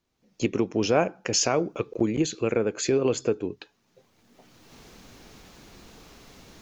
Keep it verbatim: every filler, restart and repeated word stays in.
i proposà que Sau acollís la redacció de l'estatut.